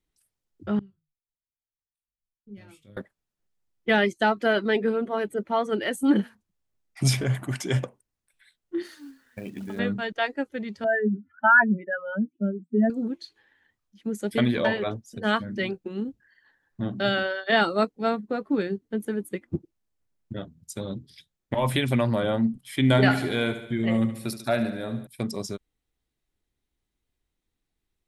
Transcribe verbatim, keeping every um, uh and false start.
Oh, Ja, ja. stark. Ja, ich glaube, da, mein Gehirn braucht jetzt eine Pause und Essen. Sehr gut, ja. Hey, Auf jeden ideal. Fall danke für die tollen Fragen wieder mal. Das war sehr gut. Ich muss auf Fand jeden ich auch, Fall oder? Sehr stark. nachdenken. Ja, Äh, ja, war, war, war cool. Fand's sehr witzig. ja. So. Machen wir auf jeden Fall nochmal, ja. Vielen Dank Ja, äh, für, ey. fürs Teilnehmen, ja. Ich fand's auch sehr